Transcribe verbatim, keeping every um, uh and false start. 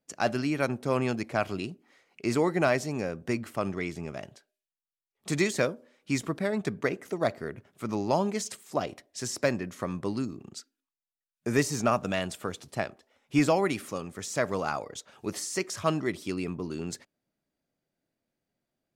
Adelir Antonio de Carli, is organizing a big fundraising event. To do so, he's preparing to break the record for the longest flight suspended from balloons. This is not the man's first attempt. He has already flown for several hours with six hundred helium balloons